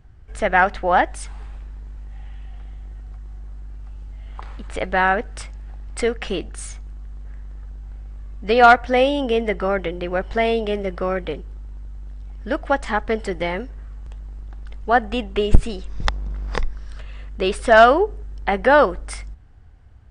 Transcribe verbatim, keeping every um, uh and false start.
It's about what? It's about two kids. They are playing in the garden. They were playing in the garden. Look what happened to them. What did they see? They saw a goat.